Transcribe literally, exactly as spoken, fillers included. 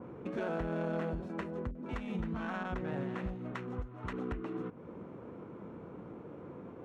in my bed.